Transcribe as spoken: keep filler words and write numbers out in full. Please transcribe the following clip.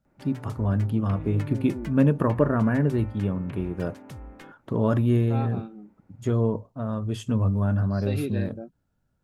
कि भगवान की वहाँ पे, क्योंकि मैंने प्रॉपर रामायण देखी है उनके इधर। तो और ये हाँ हाँ हाँ, जो अ, विष्णु भगवान हमारे सही उसमें रहेगा।